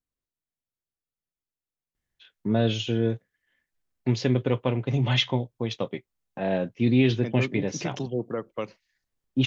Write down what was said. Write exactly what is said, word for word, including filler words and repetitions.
Mas eh, comecei-me a preocupar um bocadinho mais com, com este tópico. Ah, teorias da Então, o que é que conspiração. te levou a preocupar?